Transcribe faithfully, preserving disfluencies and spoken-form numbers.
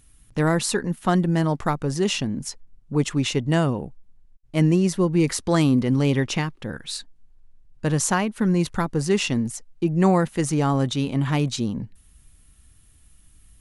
There are certain fundamental propositions which we should know, and these will be explained in later chapters. But aside from these propositions, ignore physiology and hygiene.